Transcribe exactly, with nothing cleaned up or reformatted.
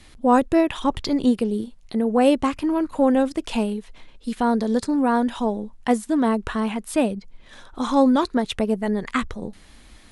Whitebird hopped in eagerly, and away back in one corner of the cave he found a little round hole, as the magpie had said, a hole not much bigger than an apple.